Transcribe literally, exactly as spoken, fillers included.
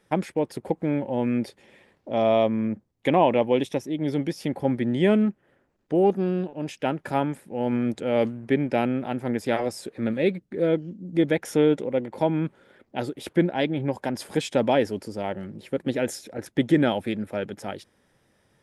Kampfsport zu gucken und ähm, genau, da wollte ich das irgendwie so ein bisschen kombinieren, Boden- und Standkampf und äh, bin dann Anfang des Jahres zu M M A ge äh, gewechselt oder gekommen. Also ich bin eigentlich noch ganz frisch dabei sozusagen. Ich würde mich als, als Beginner auf jeden Fall bezeichnen.